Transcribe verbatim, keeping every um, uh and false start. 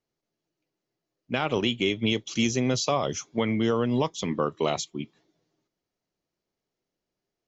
Natalie gave me a pleasing massage when we were in Luxembourg last week.